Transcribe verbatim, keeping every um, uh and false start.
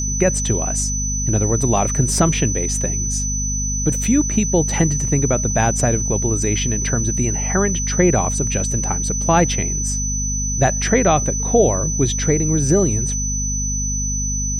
gets to us. In other words, a lot of consumption-based things. But few people tended to think about the bad side of globalization in terms of the inherent trade-offs of just-in-time supply chains. That trade-off at core was trading resilience